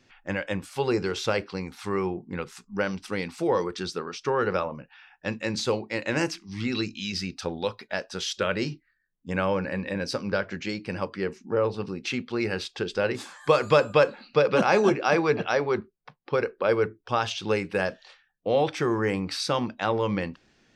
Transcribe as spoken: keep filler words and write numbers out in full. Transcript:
and and fully they're cycling through, you know, R E M three and four, which is the restorative element. And and so and, and that's really easy to look at, to study, you know, and, and, and it's something Doctor G can help you relatively cheaply has to study. But but but but but I would I would I would put it, I would postulate that altering some element